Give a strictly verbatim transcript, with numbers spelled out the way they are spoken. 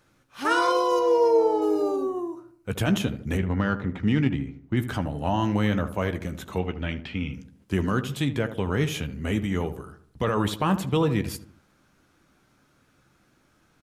How? Attention, Native American community. We've come a long way in our fight against COVID nineteen. The emergency declaration may be over, but our responsibility to